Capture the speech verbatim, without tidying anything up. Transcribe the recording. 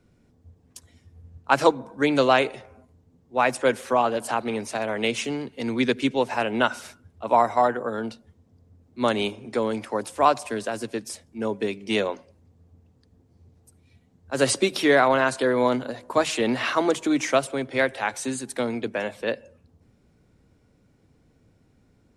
I've helped bring to light widespread fraud that's happening inside our nation, and we the people have had enough of our hard-earned money going towards fraudsters as if it's no big deal. As I speak here, I want to ask everyone a question. How much do we trust when we pay our taxes it's going to benefit